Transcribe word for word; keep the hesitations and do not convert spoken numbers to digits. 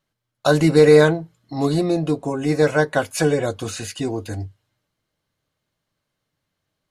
Aldi berean, mugimenduko liderrak kartzelaratu zizkiguten.